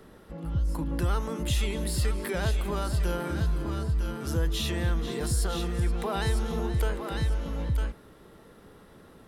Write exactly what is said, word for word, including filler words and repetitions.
Куда мы мчимся, как вода? Зачем, я сам не пойму так.